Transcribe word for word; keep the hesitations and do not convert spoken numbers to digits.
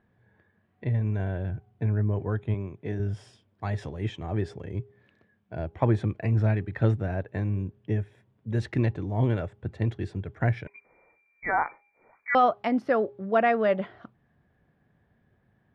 in uh, in remote working is isolation, obviously. Uh, probably some anxiety because of that, and if disconnected long enough, potentially some depression. Yeah. Well, and so what I would